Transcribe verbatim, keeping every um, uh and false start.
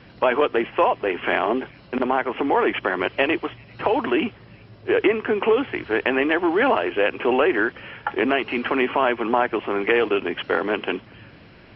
by what they thought they found in the Michelson-Morley experiment, and it was totally uh, inconclusive, and they never realized that until later in nineteen twenty-five when Michelson and Gale did an experiment, and